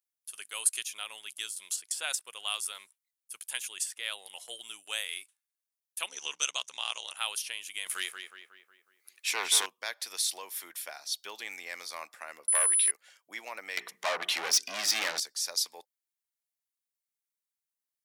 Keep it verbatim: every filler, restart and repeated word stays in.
to the ghost kitchen not only gives them success, but allows them to potentially scale in a whole new way. Tell me a little bit about the model and how it's changed the game for you. For you, for you, for you, for you, for you. Sure. So back to the slow food fast, building the Amazon Prime of barbecue. We want to make barbecue as easy and as accessible